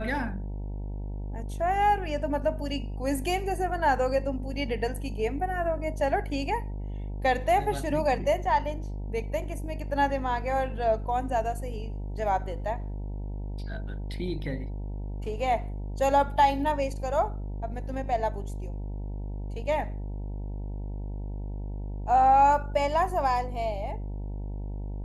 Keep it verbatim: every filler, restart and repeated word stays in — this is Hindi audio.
क्या? अच्छा यार, ये तो मतलब पूरी क्विज गेम जैसे बना दोगे तुम, पूरी डिडल्स की गेम बना दोगे। चलो ठीक है, करते हैं कोई फिर, बात शुरू नहीं करते हैं चैलेंज। देखते हैं किसमें कितना दिमाग है और अ, कौन ज्यादा सही जवाब देता है। चलो ठीक है जी। ठीक है, चलो अब टाइम ना वेस्ट करो। अब मैं तुम्हें पहला पूछती हूँ, ठीक है। अ, पहला सवाल है,